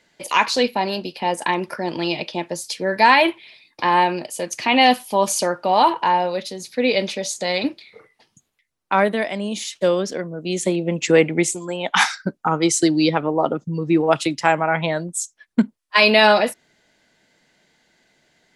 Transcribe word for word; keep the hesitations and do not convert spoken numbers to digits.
It's actually funny because I'm currently a campus tour guide. Um, so it's kind of full circle, uh, which is pretty interesting. Are there any shows or movies that you've enjoyed recently? Obviously, we have a lot of movie watching time on our hands. I know.